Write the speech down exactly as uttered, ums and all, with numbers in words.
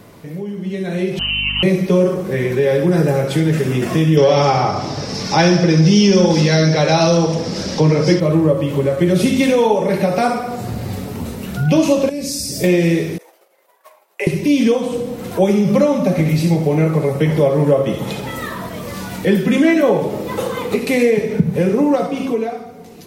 Muy bien ahí, Néstor, eh, de algunas de las acciones que el Ministerio ha, ha emprendido y ha encarado con respecto al rubro apícola. Pero sí quiero rescatar dos o tres eh, estilos o improntas que quisimos poner con respecto al rubro apícola. El primero es que el rubro apícola